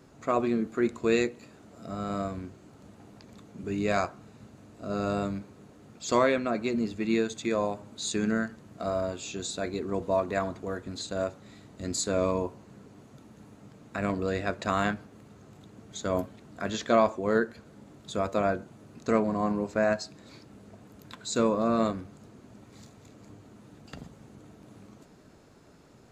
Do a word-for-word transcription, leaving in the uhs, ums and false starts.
Probably gonna be pretty quick. Um, but yeah, um, sorry I'm not getting these videos to y'all sooner. Uh, it's just I get real bogged down with work and stuff, and so I don't really have time. So I just got off work, so I thought I'd throw one on real fast. So um